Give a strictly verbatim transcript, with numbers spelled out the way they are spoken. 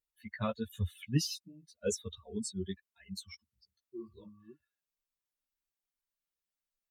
Zertifikate verpflichtend als vertrauenswürdig einzustufen sind. Mhm.